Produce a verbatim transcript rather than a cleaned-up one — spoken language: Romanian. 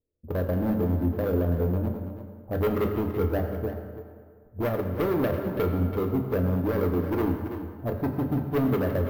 Tratamentul medicare la îndemână, avem resurse vastea. Doar doi la sută din producția mondială de grâu ar fi suficient de la